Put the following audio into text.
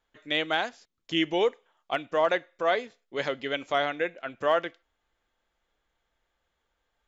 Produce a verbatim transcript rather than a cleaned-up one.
name as keyboard, and product price we have given five hundred, and product